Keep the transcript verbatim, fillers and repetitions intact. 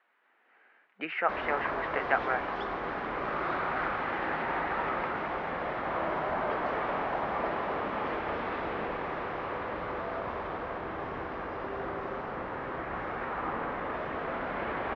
This shop sells roasted duck rice.